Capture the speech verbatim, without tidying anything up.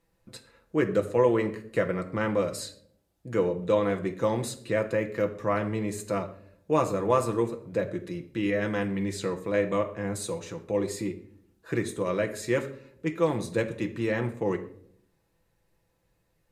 with the following cabinet members: Goup Donev becomes caretaker Prime Minister, Lazar Lazarov Deputy P M and Minister of Labour and Social Policy, Hristo Alexiev becomes Deputy P M for